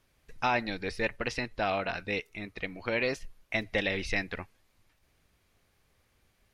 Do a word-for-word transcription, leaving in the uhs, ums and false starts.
años de ser presentadora de "Entre mujeres" en Televicentro.